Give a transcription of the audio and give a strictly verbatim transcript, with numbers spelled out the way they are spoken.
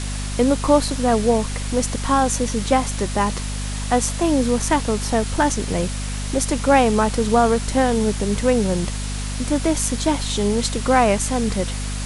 In the course of their walk, Mister Palliser suggested that, as things were settled so pleasantly, Mister Grey might as well return with them to England, and to this suggestion Mister Grey assented.